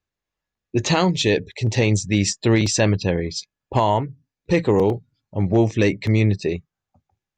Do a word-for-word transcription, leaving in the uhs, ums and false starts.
The township contains these three cemeteries: Palm, Pickerel, and Wolf Lake Community.